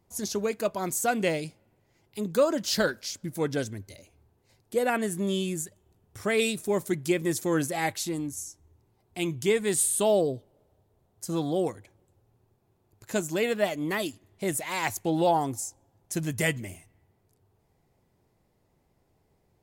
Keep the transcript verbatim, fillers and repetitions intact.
should wake up on Sunday and go to church before Judgment Day. Get on his knees, pray for forgiveness for his actions, and give his soul to the Lord. Because later that night, his ass belongs to the dead man.